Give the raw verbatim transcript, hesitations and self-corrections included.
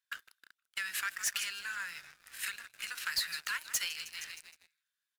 Jeg vil faktisk hellere, øh, hellere faktisk høre dig tale.